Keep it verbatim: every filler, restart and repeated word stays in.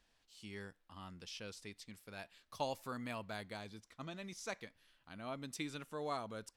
here on the show. Stay tuned for that call for a mailbag, guys. It's coming any second. I know I've been teasing it for a while, but it's